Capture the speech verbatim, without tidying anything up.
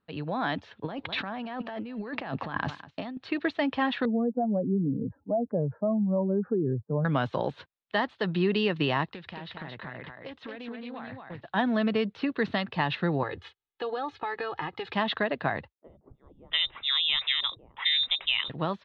what you want, like trying out that new workout class, and two percent cash rewards on what you need, like a foam roller for your sore muscles. That's the beauty of the Active Cash credit card. It's ready when you are, with unlimited two percent cash rewards. The Wells Fargo Active Cash credit card. Wells